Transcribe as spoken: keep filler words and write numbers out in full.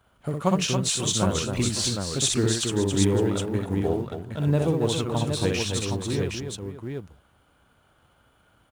Her conscience was now at peace, her spirits were real and agreeable, and never was her conversation so agreeable.